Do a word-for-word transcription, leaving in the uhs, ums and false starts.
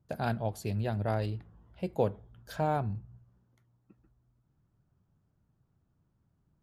จะอ่านออกเสียงอย่างไรให้กดข้าม